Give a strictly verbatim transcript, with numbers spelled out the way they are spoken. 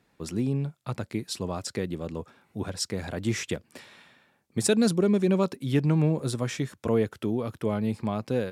Zlín a taky Slovácké divadlo Uherské Hradiště. My se dnes budeme věnovat jednomu z vašich projektů, aktuálně jich máte